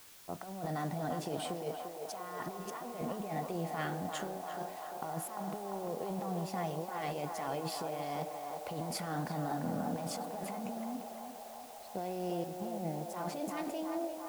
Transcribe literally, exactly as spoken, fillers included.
我跟我的男朋友一起去家离家远一点的地方，除了呃散步运动一下以外，也找一些平常可能没吃过的餐厅。所以嗯，找新餐厅